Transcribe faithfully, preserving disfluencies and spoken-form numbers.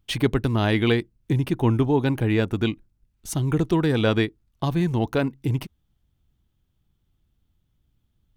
ഉപേക്ഷിക്കപ്പെട്ട നായകളെ എനിക്ക് കൊണ്ടുപോകാൻ കഴിയാത്തതിൽ സങ്കടത്തോടെയല്ലാതെ അവയെ നോക്കാൻ എനിക്ക്